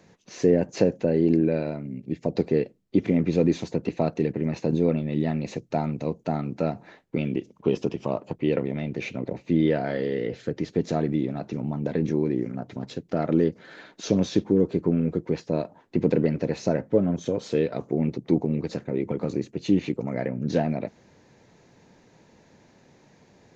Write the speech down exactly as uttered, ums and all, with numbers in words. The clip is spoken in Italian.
se accetta il, il fatto che i primi episodi sono stati fatti, le prime stagioni negli anni settanta ottanta, quindi questo ti fa capire ovviamente scenografia e effetti speciali, di un attimo mandare giù, di un attimo accettarli. Sono sicuro che comunque questa ti potrebbe interessare. Poi non so se appunto tu comunque cercavi qualcosa di specifico, magari un genere.